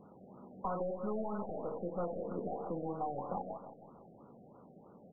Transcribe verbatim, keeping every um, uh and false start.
Or there's no one that would prefer to do that to you like that.